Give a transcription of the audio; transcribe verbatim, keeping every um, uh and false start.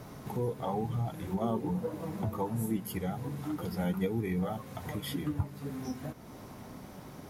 ko awuha iwabo bakawumubikira akazajya awureba akishima